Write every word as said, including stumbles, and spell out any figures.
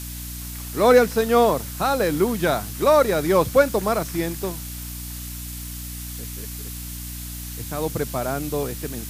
Gloria al Señor. Aleluya. Gloria a Dios. Pueden tomar asiento. He estado preparando este mensaje.